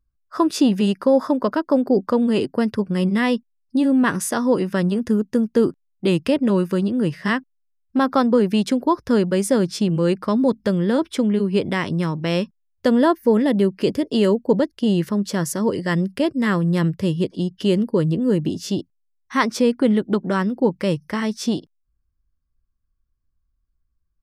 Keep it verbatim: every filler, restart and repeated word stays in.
Không chỉ vì cô không có các công cụ công nghệ quen thuộc ngày nay như mạng xã hội và những thứ tương tự để kết nối với những người khác, mà còn bởi vì Trung Quốc thời bấy giờ chỉ mới có một tầng lớp trung lưu hiện đại nhỏ bé. Tầng lớp vốn là điều kiện thiết yếu của bất kỳ phong trào xã hội gắn kết nào nhằm thể hiện ý kiến của những người bị trị, hạn chế quyền lực độc đoán của kẻ cai trị.